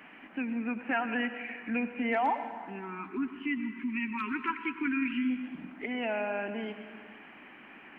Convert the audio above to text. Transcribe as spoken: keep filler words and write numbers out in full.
Vous observez l'océan. Euh, au sud, vous pouvez voir le parc écologie et euh, les